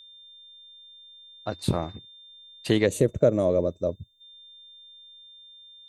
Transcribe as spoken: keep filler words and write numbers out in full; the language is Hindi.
अच्छा। ठीक है, शिफ्ट करना होगा मतलब।